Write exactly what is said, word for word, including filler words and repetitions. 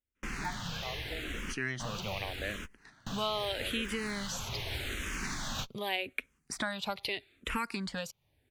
Seriously, what's going on there? Well, he just, like, started talk to, talking to us.